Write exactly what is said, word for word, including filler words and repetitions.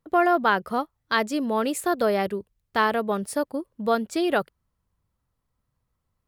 ବଳ ବାଘ ଆଜି ମଣିଷ ଦୟାରୁ ତାର ବଂଶକୁ ବଞ୍ଚେଇ ରଖ